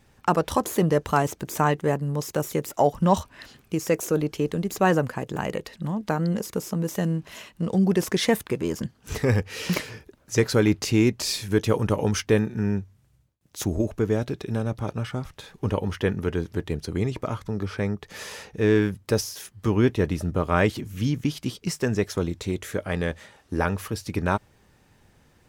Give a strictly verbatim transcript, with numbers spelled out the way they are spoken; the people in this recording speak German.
aber trotzdem der Preis bezahlt werden muss, dass jetzt auch noch die Sexualität und die Zweisamkeit leidet. Ne? Dann ist das so ein bisschen ein ungutes Geschäft gewesen. Sexualität wird ja unter Umständen zu hoch bewertet in einer Partnerschaft. Unter Umständen wird, wird dem zu wenig Beachtung geschenkt. Das berührt ja diesen Bereich. Wie wichtig ist denn Sexualität für eine langfristige Nachhaltigkeit?